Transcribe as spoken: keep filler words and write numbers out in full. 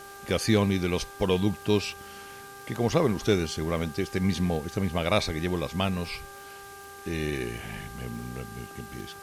y de los productos que, como saben ustedes, seguramente este mismo, esta misma grasa que llevo en las manos, eh,